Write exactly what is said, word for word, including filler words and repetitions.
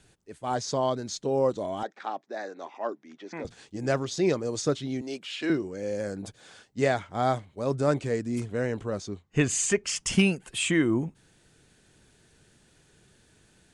if I saw it in stores, oh, I'd cop that in a heartbeat just because hmm. you never see them. It was such a unique shoe. And, yeah, uh, well done, K D. Very impressive. His sixteenth shoe